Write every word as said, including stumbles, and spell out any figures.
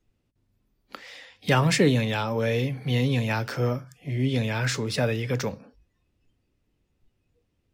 杨氏影芽为绵影芽科鱼影芽属下的一个种。